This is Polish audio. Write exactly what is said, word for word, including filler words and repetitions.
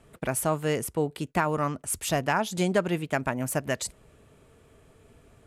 prasowy spółki Tauron Sprzedaż. Dzień dobry, witam panią serdecznie.